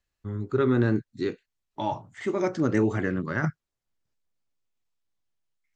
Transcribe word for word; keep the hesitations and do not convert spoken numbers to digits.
음, 그러면은 이제 어 휴가 같은 거 내고 가려는 거야?